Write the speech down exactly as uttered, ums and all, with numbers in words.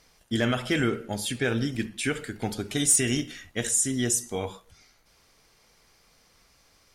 Il a marqué le en Super League turque contre Kayseri Erciyesspor.